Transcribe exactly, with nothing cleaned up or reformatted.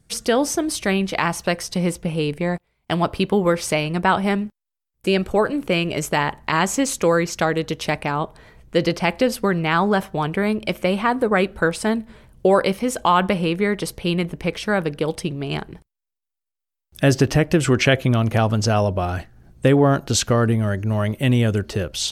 still some strange aspects to his behavior and what people were saying about him. The important thing is that as his story started to check out, the detectives were now left wondering if they had the right person or if his odd behavior just painted the picture of a guilty man. As detectives were checking on Calvin's alibi, they weren't discarding or ignoring any other tips.